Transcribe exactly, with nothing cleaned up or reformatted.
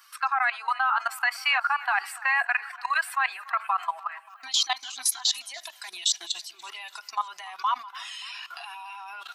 района Анастасия Хадальская рыхтуе свои прапановы. Начинать нужно с наших деток, конечно же, тем более как молодая мама.